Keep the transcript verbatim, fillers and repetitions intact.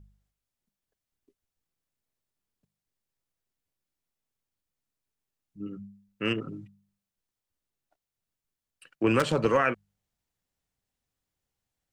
مم. مم. والمشهد الرائع